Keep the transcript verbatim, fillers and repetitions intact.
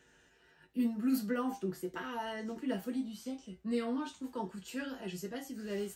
une blouse blanche, donc c'est pas non plus la folie du siècle. Néanmoins, je trouve qu'en couture, je sais pas si vous avez